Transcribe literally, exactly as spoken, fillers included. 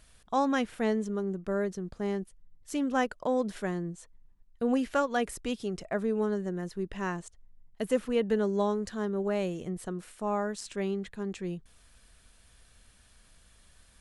All my friends among the birds and plants seemed like old friends, and we felt like speaking to every one of them as we passed, as if we had been a long time away in some far, strange country.